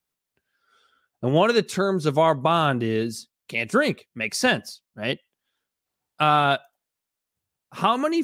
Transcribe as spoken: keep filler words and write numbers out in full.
And one of the terms of our bond is can't drink. Makes sense, right? Uh, how many